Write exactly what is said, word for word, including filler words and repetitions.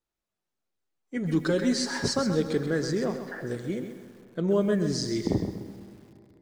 Imddukal-is ḥṣan dakken Maziɣ ḥdayen am waman d zzit.